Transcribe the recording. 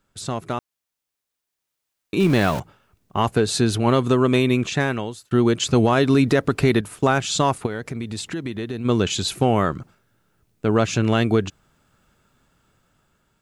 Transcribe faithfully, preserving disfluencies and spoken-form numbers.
Microsoft email. Office is one of the remaining channels through which the widely deprecated Flash software can be distributed in malicious form. The Russian language